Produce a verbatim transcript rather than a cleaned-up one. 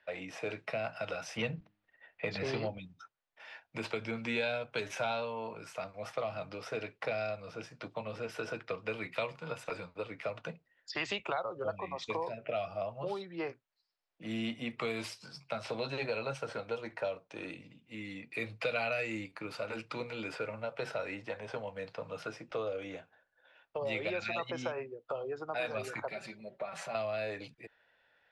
ahí cerca a las cien en ese Sí, momento. Después de un día pesado, estamos trabajando cerca, no sé si tú conoces este sector de Ricaurte, la estación de Ricaurte. sí, sí, claro, yo la Bueno, ahí conozco cerca muy trabajábamos bien. y, y pues tan solo llegar a la estación de Ricaurte y, y entrar ahí, y cruzar el túnel, eso era una pesadilla en ese momento, no sé si todavía. Llegar Todavía es una ahí, pesadilla, todavía es una además pesadilla, que Carlos. casi no pasaba